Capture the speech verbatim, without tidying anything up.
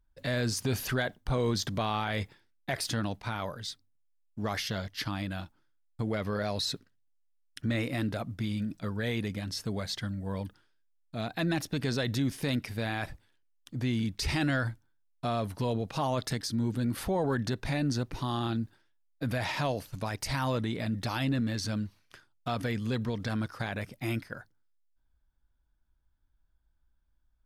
as the threat posed by external powers, Russia, China, whoever else may end up being arrayed against the Western world. Uh, and that's because I do think that the tenor of global politics moving forward depends upon the health, vitality, and dynamism of a liberal democratic anchor.